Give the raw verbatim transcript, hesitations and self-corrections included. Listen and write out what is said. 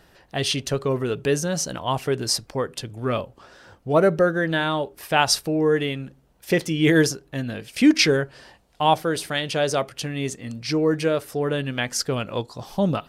as she took over the business and offered the support to grow. Whataburger now, fast forwarding fifty years in the future, offers franchise opportunities in Georgia, Florida, New Mexico, and Oklahoma.